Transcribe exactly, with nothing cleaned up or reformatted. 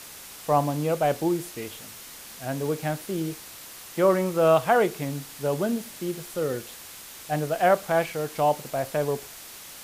from a nearby buoy station. And we can see during the hurricane, the wind speed surged and the air pressure dropped by several